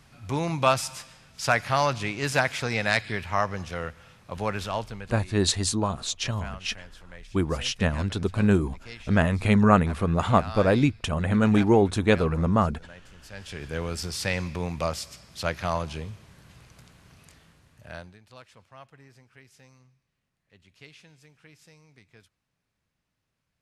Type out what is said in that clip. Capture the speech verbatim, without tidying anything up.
boom-bust psychology is actually an accurate harbinger of what is ultimately... That is his last charge. We rushed down to the canoe. A man came running from the hut, but I leaped on him and we rolled together in the mud. Century, there was the same boom-bust psychology. And intellectual property is increasing, education is increasing because